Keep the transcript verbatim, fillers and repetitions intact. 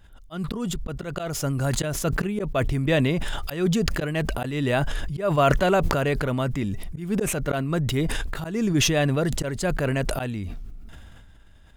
अंत्रुज पत्रकार संघाच्या सक्रिय पाठिंब्याने आयोजित करण्यात आलेल्या या वार्तालाप कार्यक्रमातील विविध सत्रांमध्ये खालील विषयांवर चर्चा करण्यात आली.